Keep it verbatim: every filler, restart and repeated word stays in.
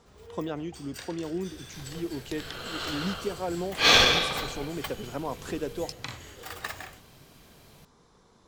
première minute ou le premier round où tu dis ok, littéralement c'est son surnom, mais tu avais vraiment un Predator